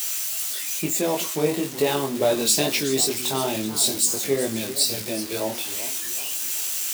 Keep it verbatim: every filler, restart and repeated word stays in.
He felt weighted down by the centuries of time since the pyramids had been built.